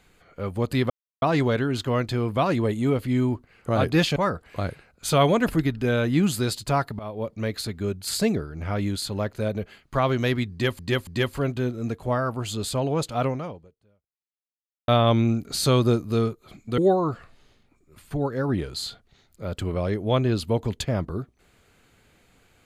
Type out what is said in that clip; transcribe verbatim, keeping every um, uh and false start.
of what the evaluator is going to evaluate you if you right. audition. Right. So I wonder if we could uh, use this to talk about what makes a good singer and how you select that. And probably maybe diff, diff, different in the choir versus a soloist. I don't know. But uh, um, so the, the, the four, four areas uh, to evaluate. One is vocal timbre.